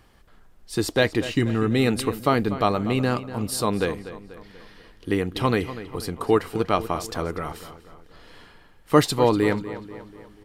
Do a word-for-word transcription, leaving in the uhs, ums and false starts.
Suspected human remains were found in Ballymena on Sunday. Liam Tunney was in court for the Belfast Telegraph. First of all, Liam,